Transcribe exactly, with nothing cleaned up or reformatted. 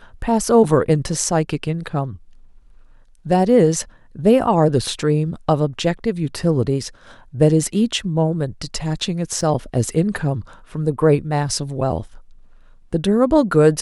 pass over into psychic income. That is, they are the stream of objective utilities that is each moment detaching itself as income from the great mass of wealth. The durable goods